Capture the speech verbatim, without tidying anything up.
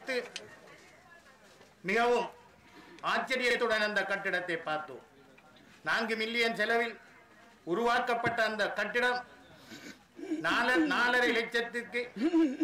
மிகவும் ஆச்சரியத்துடன் அந்த கட்டிடத்தை பார்த்தோம். நான்கு மில்லியன் செலவில் உருவாக்கப்பட்ட அந்த கட்டிடம் நாலரை லட்சத்துக்கு